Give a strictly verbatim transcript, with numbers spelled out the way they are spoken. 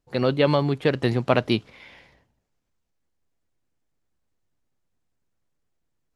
que no llama mucho la atención para ti.